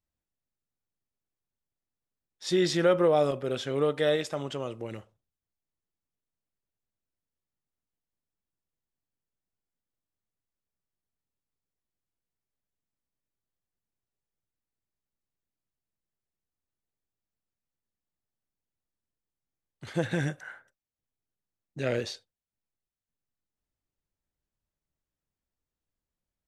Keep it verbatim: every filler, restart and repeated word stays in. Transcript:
Sí, sí lo he probado, pero seguro que ahí está mucho más bueno. Ya ves.